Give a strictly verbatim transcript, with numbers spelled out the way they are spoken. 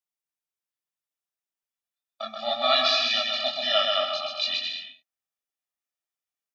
Anfonais i atodiad at ti.